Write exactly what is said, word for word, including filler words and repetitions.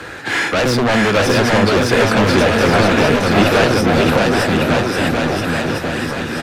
Weißt du, wann wir das erstmal so erzählen? Ich weiß es nicht, ich weiß es nicht, ich weiß es nicht.